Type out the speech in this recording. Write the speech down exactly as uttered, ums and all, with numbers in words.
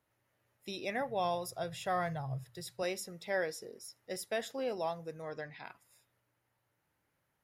The inner walls of Sharonov display some terraces, especially along the northern half.